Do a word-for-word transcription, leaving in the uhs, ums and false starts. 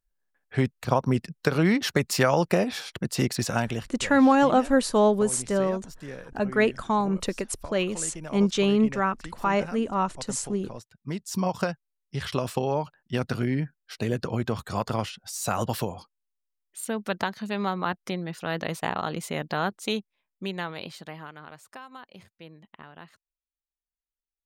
Heute gerade mit drei Spezialgästen, beziehungsweise eigentlich The turmoil of her soul was stilled. A great calm took its place, and Jane dropped quietly off to sleep. Mitzumachen. Ich schlage vor, ihr drei stellt euch doch gerade rasch selber vor. Super, danke vielmals, Martin. Wir freuen uns auch alle sehr, da zu sein. Mein Name ist Rehana Haraskama. Ich bin auch recht